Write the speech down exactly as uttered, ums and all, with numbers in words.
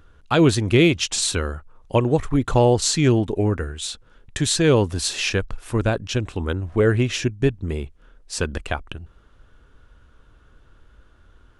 I was engaged, sir, on what we call sealed orders, to sail this ship for that gentleman where he should bid me, said the captain.